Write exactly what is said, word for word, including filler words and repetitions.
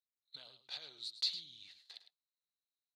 malposed teeth,